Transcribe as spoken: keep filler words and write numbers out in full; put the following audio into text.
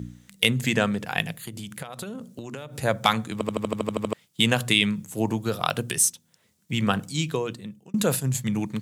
Entweder mit einer Kreditkarte oder per Banküberweisung, je nachdem, wo du gerade bist. Wie man eGold in unter fünf Minuten